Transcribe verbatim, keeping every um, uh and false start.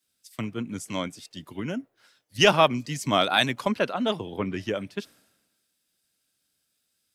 Von Bündnis neunzig Die Grünen. Wir haben diesmal eine komplett andere Runde hier am Tisch.